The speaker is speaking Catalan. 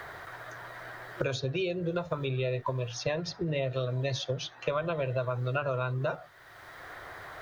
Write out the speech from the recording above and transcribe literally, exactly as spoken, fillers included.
Procedien d'una família de comerciants neerlandesos que van haver d'abandonar Holanda.